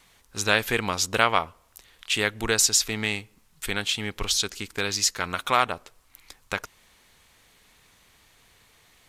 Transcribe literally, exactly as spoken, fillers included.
zda je firma zdravá, či jak bude se svými finančními prostředky, které získá, nakládat, tak